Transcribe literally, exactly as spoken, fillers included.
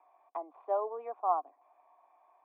and so will your Father.